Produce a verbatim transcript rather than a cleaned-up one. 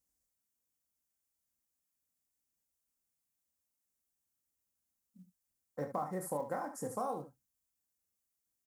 É para refogar que você fala?